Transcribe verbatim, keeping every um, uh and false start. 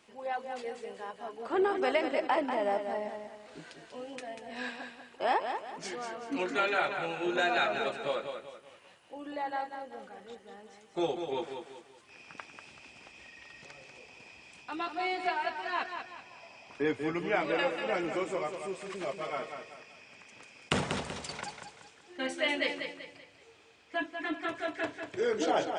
Buya buya zingapha. Khona vele nje andala phaya. Eh? Ulala ulala doctor. Ulala ngangalizansi. Go go. Amaphoyisa atrap. Evula umnyango lafuna ngizosoka kususa singaphakathi. Come stand there. Come come come come come.